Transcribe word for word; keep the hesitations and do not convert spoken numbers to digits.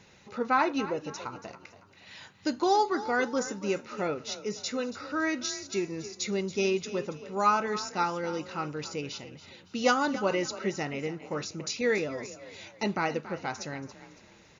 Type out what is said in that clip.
provide you with a topic. The goal, regardless of the approach, is to encourage students to engage with a broader scholarly conversation beyond what is presented in course materials and by the professor in